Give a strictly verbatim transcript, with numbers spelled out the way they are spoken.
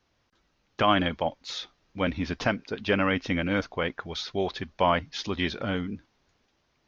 Dinobots, when his attempt at generating an earthquake was thwarted by Sludge's own.